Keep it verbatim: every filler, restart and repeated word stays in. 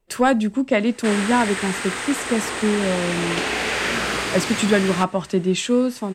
Toi, du coup, quel est ton lien avec l'inspectrice ? Qu'est-ce que, euh... Est-ce que tu dois lui rapporter des choses ? Enfin...